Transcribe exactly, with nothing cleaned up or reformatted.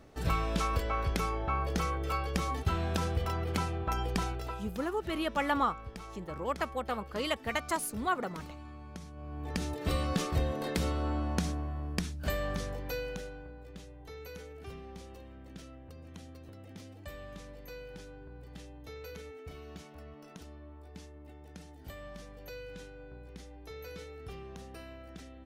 இவ்வளவு பெரிய பள்ளமா? இந்த ரோட்ட போட்டவன் கையில கிடைச்சா சும்மா விட மாட்டேன்.